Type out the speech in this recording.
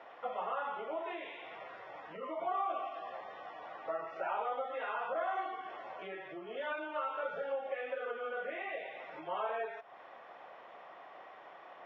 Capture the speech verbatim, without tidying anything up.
महान विभूति युग पुरुष પણ સાબરમતી આશ્રમ એ દુનિયાનું આકર્ષણનું કેન્દ્ર બન્યું નથી. મારે